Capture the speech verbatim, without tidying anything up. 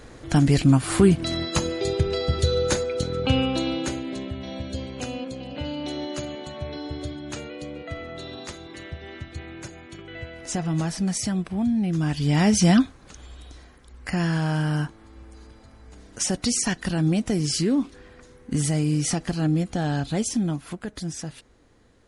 Tambirina fohy. Zava-masina sy ambony ny mariazy a ka satria sakramenta izy io izay sakramenta raisina vokatry ny safi